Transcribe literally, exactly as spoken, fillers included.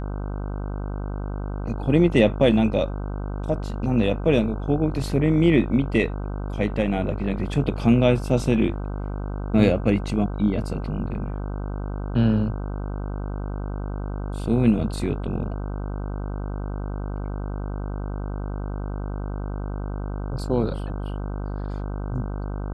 えこれ見てやっぱりなんか、価値、なんだ、やっぱりなんか広告ってそれ見る、見て買いたいなだけじゃなくて、ちょっと考えさせるのがやっぱり一番いいやつだと思うんだよね。うん。そういうのは強いと思う。そうだね。